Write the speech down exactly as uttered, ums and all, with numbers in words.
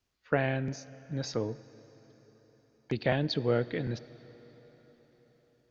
Franz Nissl began to work in the